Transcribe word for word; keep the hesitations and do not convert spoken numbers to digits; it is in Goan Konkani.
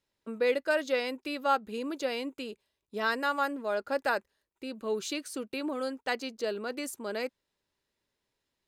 आंबेडकर जयंती वा भीम जयंती ह्या नांवान वळखतात ती भौशीक सुटी म्हणून ताची जल्मदीस मनय